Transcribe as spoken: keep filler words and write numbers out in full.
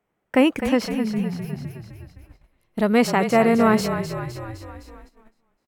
કંઈક થશે. રમેશ આચાર્યનો આશા.